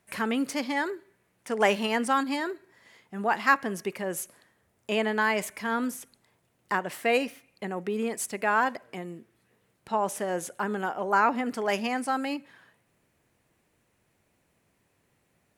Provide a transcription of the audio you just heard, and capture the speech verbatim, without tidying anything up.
coming to him to lay hands on him. And what happens? Because Ananias comes out of faith and obedience to God, and Paul says, I'm going to allow him to lay hands on me.